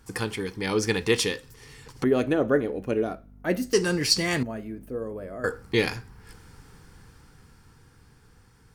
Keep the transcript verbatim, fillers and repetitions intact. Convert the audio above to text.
the country with me. I was going to ditch it. But you're like, no, bring it. We'll put it up. I just didn't understand why you would throw away art. Yeah.